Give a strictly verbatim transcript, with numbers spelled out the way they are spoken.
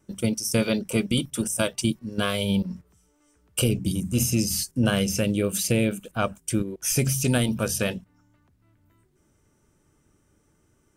twenty-seven K B to thirty-nine K B. This is nice, and you've saved up to sixty-nine percent.